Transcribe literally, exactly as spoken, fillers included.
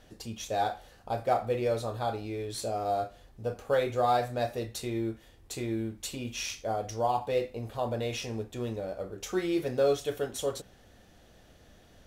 to teach that. I've got videos on how to use uh, the pray drive method to to teach uh, drop it in combination with doing a, a retrieve and those different sorts of